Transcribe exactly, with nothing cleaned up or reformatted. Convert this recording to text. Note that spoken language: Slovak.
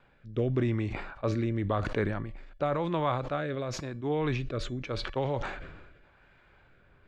dobrými a zlými baktériami. Tá rovnováha, tá je vlastne dôležitá súčasť toho,